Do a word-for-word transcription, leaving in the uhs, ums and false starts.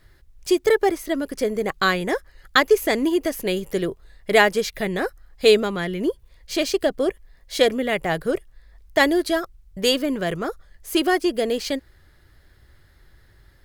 చిత్ర పరిశ్రమకు చెందిన ఆయన అతి సన్నిహిత స్నేహితులు రాజేష్ ఖన్నా, హేమమాలిని, శశి కపూర్, షర్మిలా ఠాగూర్, తనూజ, దేవేన్ వర్మ, శివాజీ గణేశన్.